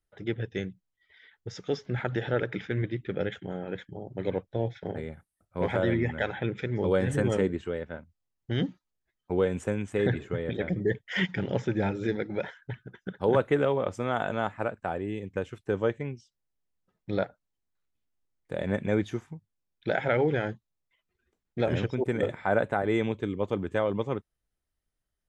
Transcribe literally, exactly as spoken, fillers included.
تجيبها تاني. بس قصة إن حد يحرق لك الفيلم دي بتبقى رخمة رخمة، ما جربتها. ف هي هو لو حد بيجي يحكي فعلا. عن حلم فيلم هو قدامي انسان ما. سادي شويه فعلا. هم؟ هو انسان سادي شويه فعلا. لكن بي- كان قاصد يعذبك بقى. هو كده، هو اصلا انا انا حرقت عليه. انت شفت فايكنجز؟ لا ناوي تشوفه؟ لا، احرقهولي عادي. لا، مش انا هشوف، كنت لا. حرقت عليه موت البطل بتاعه. البطل